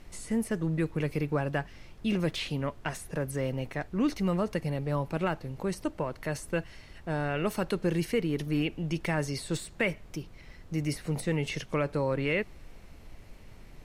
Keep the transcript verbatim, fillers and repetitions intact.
Senza dubbio quella che riguarda il vaccino AstraZeneca. L'ultima volta che ne abbiamo parlato in questo podcast eh, l'ho fatto per riferirvi di casi sospetti di disfunzioni circolatorie